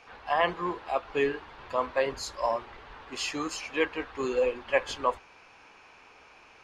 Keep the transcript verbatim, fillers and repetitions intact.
Andrew Appel campaigns on issues related to the interaction of